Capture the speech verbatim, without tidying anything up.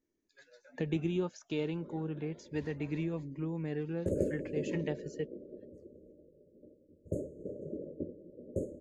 The degree of scarring correlates with the degree of glomerular filtration deficit.